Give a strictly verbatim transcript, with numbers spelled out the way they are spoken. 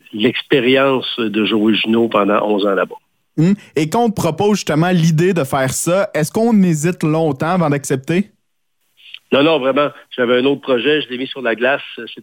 l'expérience de Joey Juneau pendant onze ans là-bas. Hum. Et quand on te propose justement l'idée de faire ça, est-ce qu'on hésite longtemps avant d'accepter? Non, non, vraiment. J'avais un autre projet, je l'ai mis sur la glace. C'était